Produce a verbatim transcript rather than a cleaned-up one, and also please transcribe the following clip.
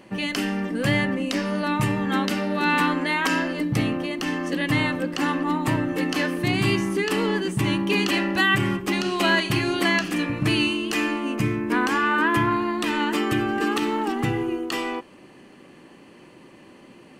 Let me alone all the while. Now you're thinking, should I never come home with your face to the sink and your back to what you left to me. I